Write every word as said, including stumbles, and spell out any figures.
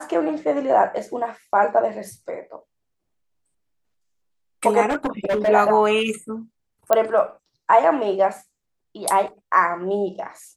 que una infidelidad es una falta de respeto. Porque, claro, porque yo te hago eso. Por ejemplo, hay amigas y hay amigas.